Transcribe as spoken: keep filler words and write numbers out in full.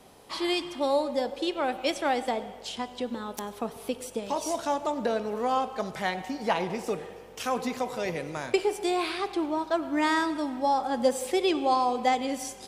Actually told the people of Israel that shut your mouth out for six days. เพราะพวกเขาต้องเดินรอบกำแพงที่ใหญ่ที่สุดเท่าที่เขาเคยเห็นมา Because they had to walk around the wall, uh, the city wall that is